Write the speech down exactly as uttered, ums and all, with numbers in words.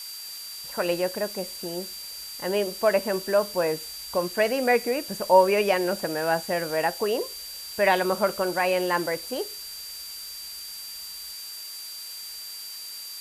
Híjole, yo creo que sí. A mí, por ejemplo, pues con Freddie Mercury, pues obvio ya no se me va a hacer ver a Queen, pero a lo mejor con Ryan Lambert sí.